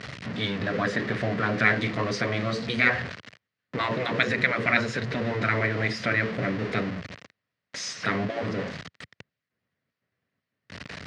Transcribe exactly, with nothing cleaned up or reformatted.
y le voy a decir que fue un plan tranqui con los amigos y ya. No, no pensé que me fueras a hacer todo un drama y una historia por algo tan, tan bordo.